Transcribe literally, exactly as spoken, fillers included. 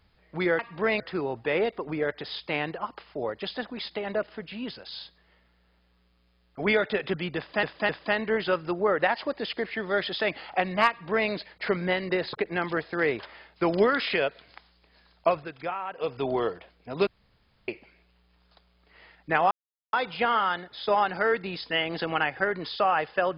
We are not bring to obey it, but we are to stand up for it, just as we stand up for Jesus. We are to, to be defend, defenders of the Word. That's what the Scripture verse is saying. And that brings tremendous... Look at number three. The worship of the God of the Word. Now look at eight. Now I, John, saw and heard these things, and when I heard and saw, I fell